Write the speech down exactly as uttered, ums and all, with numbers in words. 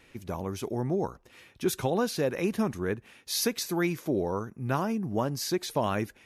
dollars or more. Just call us at eight hundred, six three four, nine one six five